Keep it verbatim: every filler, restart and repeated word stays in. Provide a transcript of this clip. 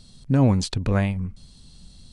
No one's to blame.